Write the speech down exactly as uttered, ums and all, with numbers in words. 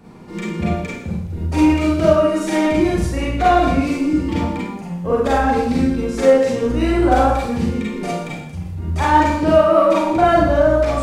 Even though you say you stick by me, oh darling, you can say you will love me. I know my love.